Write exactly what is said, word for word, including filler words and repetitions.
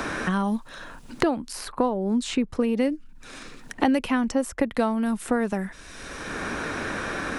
Al, don't scold, she pleaded, and the Countess could go no further.